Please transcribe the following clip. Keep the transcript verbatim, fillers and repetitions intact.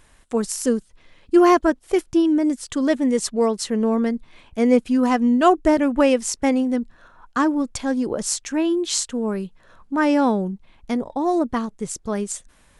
Forsooth, you have but fifteen minutes to live in this world, Sir Norman, and if you have no better way of spending them, I will tell you a strange story, my own, and all about this place.